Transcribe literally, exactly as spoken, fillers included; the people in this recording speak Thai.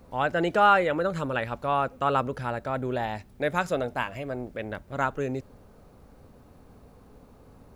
อ๋อตอนนี้ก็ยังไม่ต้องทำอะไรครับก็ต้อนรับลูกค้าแล้วก็ดูแลในภาคส่วนต่างๆให้มันเป็นแบบราบรื่นนิด